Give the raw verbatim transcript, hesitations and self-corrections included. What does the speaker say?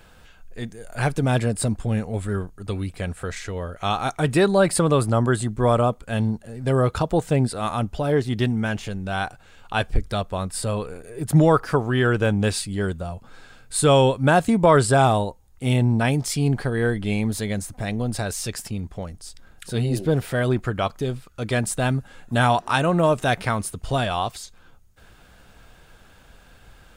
It, I have to imagine at some point over the weekend for sure. Uh, I, I did like some of those numbers you brought up, and there were a couple things on players you didn't mention that I picked up on. So it's more career than this year, though. So Matthew Barzal in nineteen career games against the Penguins has sixteen points. So he's been fairly productive against them. Now, I don't know if that counts the playoffs.